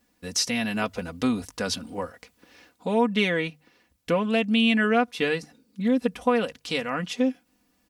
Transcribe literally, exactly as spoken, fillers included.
that standing up in a booth doesn't work. Oh, dearie, don't let me interrupt you. You're the toilet kid, aren't you?